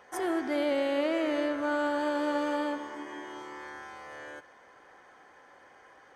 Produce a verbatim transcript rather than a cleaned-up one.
Vasudev.